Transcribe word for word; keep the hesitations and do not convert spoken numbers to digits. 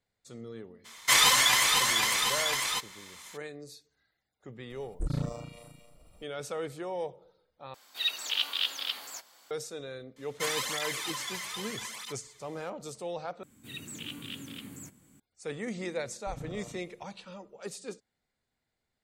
familiar with. Could be your dad's, could be your friends, could be yours. You know, so if you're um, a person and your parents' marriage, it's just bliss. Just somehow, it just all happened. So you hear that stuff and you think, I can't, it's just,